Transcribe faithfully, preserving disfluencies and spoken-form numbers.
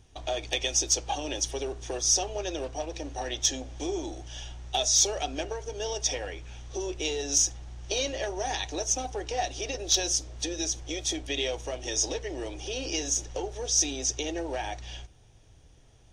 against its opponents, for the for someone in the Republican Party to boo a, sir, a member of the military who is in Iraq. Let's not forget, he didn't just do this YouTube video from his living room. He is overseas in Iraq